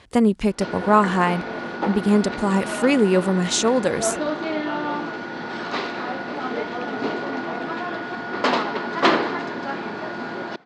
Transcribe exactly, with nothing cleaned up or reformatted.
Then he picked up a rawhide and began to ply it freely over my shoulders.